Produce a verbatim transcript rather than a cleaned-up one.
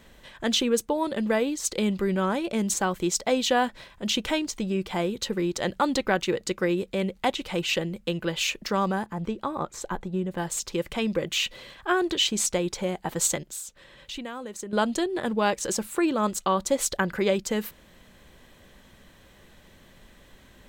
And she was born and raised in Brunei in Southeast Asia, and she came to the U K to read an undergraduate degree in Education, English, Drama and the Arts at the University of Cambridge, and she's stayed here ever since. She now lives in London and works as a freelance artist and creative.